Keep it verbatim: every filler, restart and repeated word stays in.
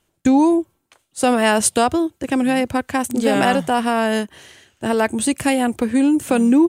duo, som er stoppet. Det kan man høre i podcasten. Ja. Hvem er det, der har, der har lagt musikkarrieren på hylden for nu?